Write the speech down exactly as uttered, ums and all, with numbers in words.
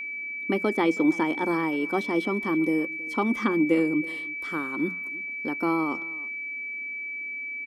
ไม่เข้าใจสงสัยอะไรก็ใช้ช่องทางเดิมช่องทางเดิมถามแล้วก็